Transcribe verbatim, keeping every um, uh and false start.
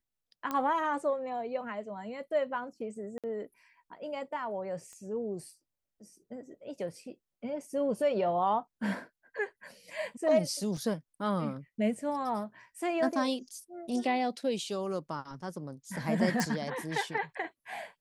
啊，好怕他说没有用还是什么，因为对方其实是应该大我有十五一九七哎十五岁有哦所以十五岁嗯没错，所以有点那他应该要退休了吧，他怎么还在职涯咨询